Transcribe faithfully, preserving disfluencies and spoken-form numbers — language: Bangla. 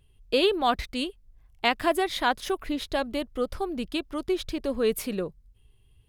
এই মঠটি এক হাজার সাতশো খ্রিষ্টাব্দের প্রথম দিকে প্রতিষ্ঠিত হয়েছিল।